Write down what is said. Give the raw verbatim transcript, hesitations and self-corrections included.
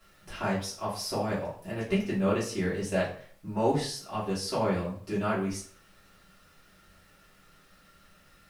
types of soil. And the thing to notice here is that most of the soil do not receive